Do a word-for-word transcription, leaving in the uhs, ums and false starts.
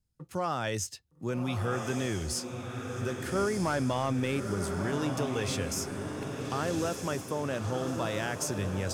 Surprised when we heard the news. The curry my mom made was really delicious. I left my phone at home by accident yesterday.